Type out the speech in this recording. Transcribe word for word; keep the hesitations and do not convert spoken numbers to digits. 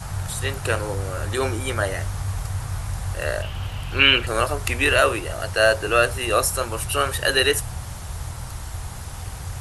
المصريين كانوا ليهم قيمة يعني. امم كان رقم كبير قوي يعني. وقتها دلوقتي اصلا برشلونة مش قادر يدفع